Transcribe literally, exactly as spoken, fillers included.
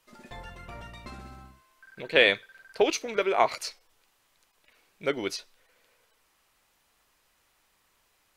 Okay. Toadsprung Level acht. Na gut.